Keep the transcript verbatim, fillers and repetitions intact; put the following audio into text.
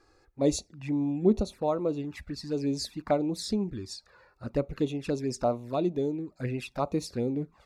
Mas, de muitas formas, a gente precisa, às vezes, ficar no simples. Até porque a gente, às vezes, está validando, a gente está testando